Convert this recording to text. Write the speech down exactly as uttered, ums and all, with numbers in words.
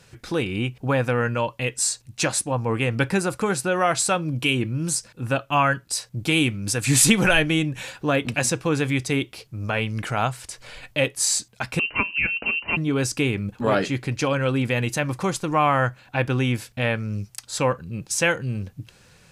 play, whether or not it's just one more game. Because of course there are some games that aren't games, if you see what I mean. Like, mm-hmm. I suppose if you take Minecraft, it's a continuous game, right, which you can join or leave anytime. Of course there are, I believe, um, certain certain